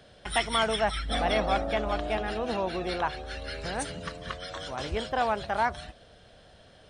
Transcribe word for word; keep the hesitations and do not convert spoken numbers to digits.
ನಾಟಕ ಮಾಡುದ ಬರೇ ಹೊಕ್ಕೇನ್ ಹೊಕ್ಕೇನ್ ಅನ್ನೋದು ಹೋಗುದಿಲ್ಲ. ಒಳಗಿಂತ್ರ ಒಂಥರ